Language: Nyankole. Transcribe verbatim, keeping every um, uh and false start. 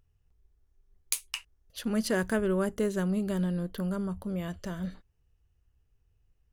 kimwe kya kabiri waateezamu igana nootunga makumi ataano.